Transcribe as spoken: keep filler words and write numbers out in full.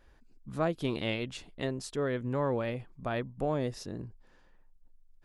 Viking Age and Story of Norway by Boyesen.